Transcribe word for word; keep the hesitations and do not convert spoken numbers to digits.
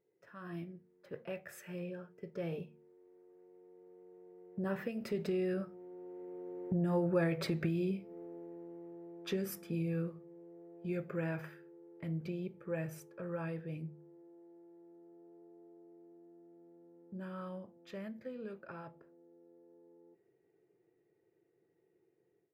time to exhale today. Nothing to do, nowhere to be, just you, your breath, and deep rest arriving. Now gently look up.